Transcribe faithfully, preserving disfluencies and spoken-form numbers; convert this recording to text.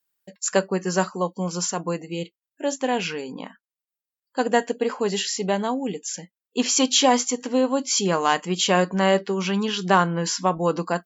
с какой ты захлопнул за собой дверь, раздражение. Когда ты приходишь в себя на улице, и все части твоего тела отвечают на эту уже нежданную свободу,